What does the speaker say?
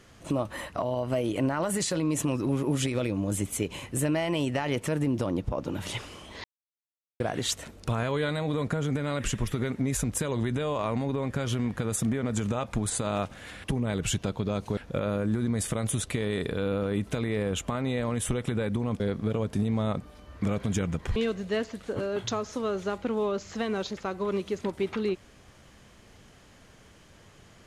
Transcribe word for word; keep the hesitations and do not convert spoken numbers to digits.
Ovaj, nalaziš, ali mi smo uživali u muzici. Za mene i dalje tvrdim Donje Podunavlje. Gradište. Pa evo, ja ne mogu da vam kažem da je najlepši, pošto ga nisam celog video, ali mogu da vam kažem kada sam bio na Đerdapu sa tu najlepši, tako da ako je ljudima iz Francuske, Italije, Španije, oni su rekli da je Dunav, verovati njima, verovatno Đerdap. Mi od deset časova zapravo sve naše sagovornike smo pitali